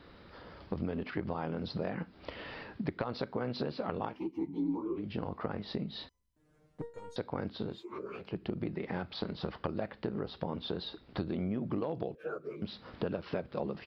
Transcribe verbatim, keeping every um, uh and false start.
of military violence there. The consequences are likely to be more regional crises. The consequences are likely to be the absence of collective responses to the new global problems that affect all of